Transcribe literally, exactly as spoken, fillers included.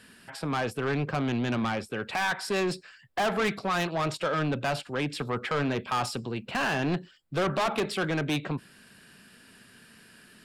maximize their income and minimize their taxes. Every client wants to earn the best rates of return they possibly can. Their buckets are going to be completely